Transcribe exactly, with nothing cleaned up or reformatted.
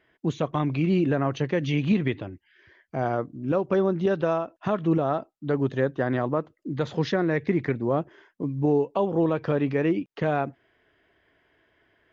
و سەقامگیری لە ناوچەکە جێگیر بێتن. لەو پەیوەندیەدا هەردوولا دەگوترێت یعنی ئەڵبەت دەستخۆشیان لە یەکتری کردووە بۆ ئەو ڕۆڵە کاریگەری کە